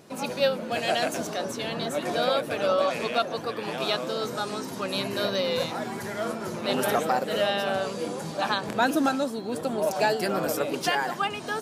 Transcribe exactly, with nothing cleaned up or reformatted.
Al principio, bueno, eran sus canciones y todo, pero poco a poco como que ya todos vamos poniendo de, de nuestra parte. Ajá. Van sumando su gusto musical. Entiendo nuestra cuchara. Bueno, y todos